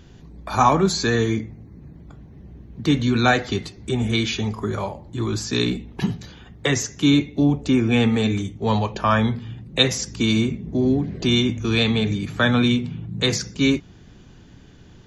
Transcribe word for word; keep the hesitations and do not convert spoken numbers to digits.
How to say, did you like it in Haitian Creole? You will say, est-ce que ou te remeli? One more time. Est-ce que ou te remeli? Finally, est-ce que